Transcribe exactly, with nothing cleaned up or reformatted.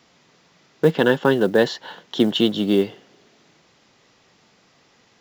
where can I find the best Kimchi Jjigae